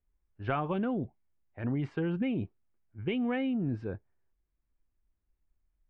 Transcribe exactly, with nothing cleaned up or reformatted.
Jean Renault, Henry Sersney, Ving Rhames,